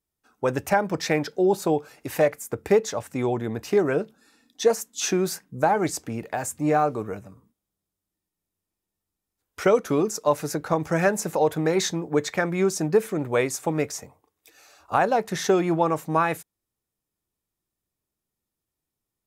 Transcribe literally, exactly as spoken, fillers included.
Where the tempo change also affects the pitch of the audio material, just choose Vari-Speed as the algorithm. Pro Tools offers a comprehensive automation which can be used in different ways for mixing. I like to show you one of my